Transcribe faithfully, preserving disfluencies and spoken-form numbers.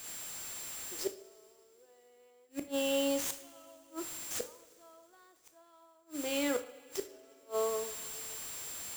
Do, re, mi, so, so, so, la, so, mi, re, do.